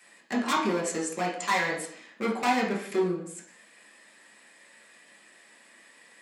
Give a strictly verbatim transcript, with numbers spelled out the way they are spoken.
and populaces, like tyrants, require buffoons.